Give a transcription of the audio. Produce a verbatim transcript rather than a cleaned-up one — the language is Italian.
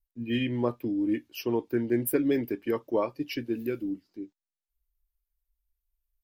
Gli immaturi sono tendenzialmente più acquatici degli adulti.